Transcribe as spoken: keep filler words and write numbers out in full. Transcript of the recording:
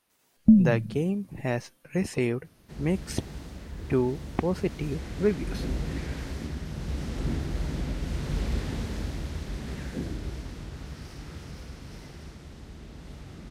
The game has received mixed to positive reviews.